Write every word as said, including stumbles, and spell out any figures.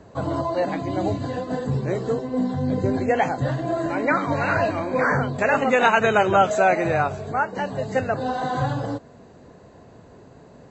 الطير حقنهم انتوا الجلحه كلام الجلحه ده الاغلاق ساكت يا اخي ما تتكلم.